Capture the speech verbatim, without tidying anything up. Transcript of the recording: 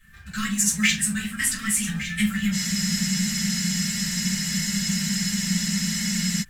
But God uses worship as a way for us to bless Him and for Him.